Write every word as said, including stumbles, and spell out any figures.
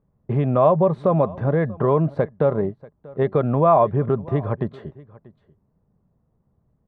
ଏହି ନଅ ବର୍ଷ ମଧ୍ୟରେ ଡ୍ରୋନ୍ ସେକ୍ଟରରେ ଏକ ନୂଆ ଅଭିବୃଦ୍ଧି ଘଟିଛି।